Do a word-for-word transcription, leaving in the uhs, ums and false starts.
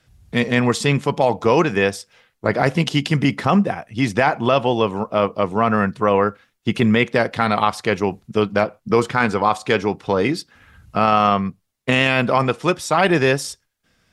and, and we're seeing football go to this. Like, I think he can become that. He's that level of of, of runner and thrower. He can make that kind of off schedule, those, that those kinds of off schedule plays. Um, and on the flip side of this,